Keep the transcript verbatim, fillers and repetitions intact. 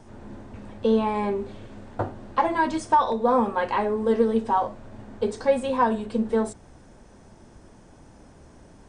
And I don't know, I just felt alone. Like, I literally felt, it's crazy how you can feel